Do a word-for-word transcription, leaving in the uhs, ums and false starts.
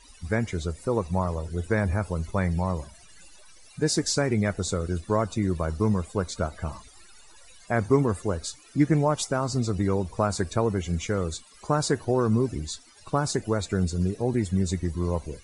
Adventures of Philip Marlowe with Van Heflin playing Marlowe. This exciting episode is brought to you by Boomer Flix dot com. At Boomer Flix, you can watch thousands of the old classic television shows, classic horror movies, classic westerns and the oldies music you grew up with.